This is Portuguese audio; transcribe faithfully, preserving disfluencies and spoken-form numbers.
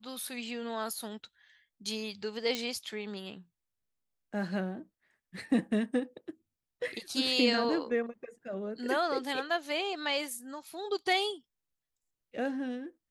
tudo surgiu no assunto de dúvidas de streaming. Aham. E Não que tem nada a eu. ver uma coisa com a outra. Não, não tem nada a ver, mas no fundo tem. Aham.